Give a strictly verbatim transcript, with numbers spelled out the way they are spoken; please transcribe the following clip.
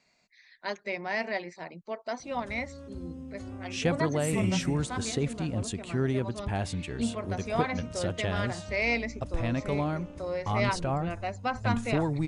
al tema de realizar importaciones y pues algunas Chevrolet exportaciones ensures the también, sin safety embargo, and lo que más security of its hacemos son passengers with importaciones y equipment todo el such tema de as aranceles y a todo panic ese, alarm, todo ese ámbito, la OnStar, verdad es and bastante amplio. four-wheel